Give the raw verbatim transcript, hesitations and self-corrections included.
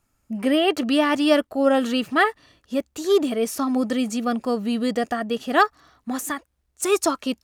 Great barrier कोरल रिफमा यति धेरै समुद्री जीवनको विविधता देखेर म साँच्चै चकित छु।